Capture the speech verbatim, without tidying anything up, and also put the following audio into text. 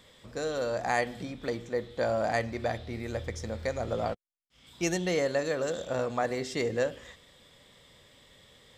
നമുക്ക് anti platelet anti bacterial എഫക്ട്സിനൊക്കെ നല്ലതാണ്. ഇതിൻ്റെ ഇലകൾ മലേഷ്യയിൽ